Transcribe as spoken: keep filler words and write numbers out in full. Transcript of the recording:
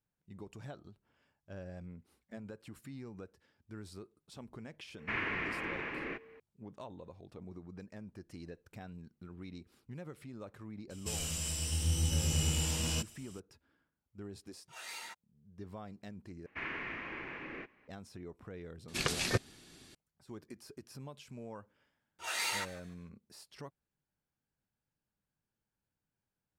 you go to hell. Um, and that you feel that there is a, some connection with this, like, with Allah the whole time, with, with an entity that can really, you never feel like really alone. Uh, you feel that there is this divine entity that answer your prayers and so on. So it, it's it's a much more um, structured